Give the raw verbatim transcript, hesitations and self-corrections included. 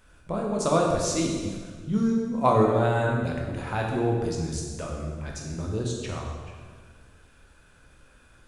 By what I perceive, you are a man that would have your business done at another's charge.